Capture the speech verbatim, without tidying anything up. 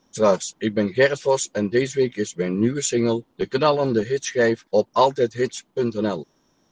Trouwens, ik ben Gerrit Vos en deze week is mijn nieuwe single de knallende hitschijf op altijd hits punt n l.